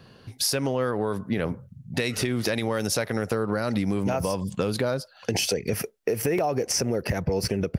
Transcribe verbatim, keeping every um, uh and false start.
similar, or, you know, day two anywhere in the second or third round? Do you move them That's above those guys? Interesting. If if they all get similar capital, it's going to